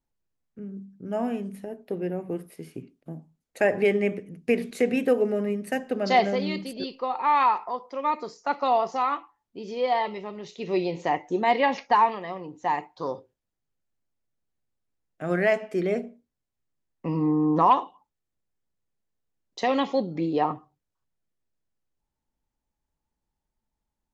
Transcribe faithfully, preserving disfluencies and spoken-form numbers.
Mm, no, insetto però forse sì, no. Cioè viene percepito come un insetto, ma non Cioè, è se un io ti insetto. dico, ah, ho trovato sta cosa, dici, eh, mi fanno schifo gli insetti, ma in realtà non è un insetto. È un rettile? Mm, no, c'è una fobia.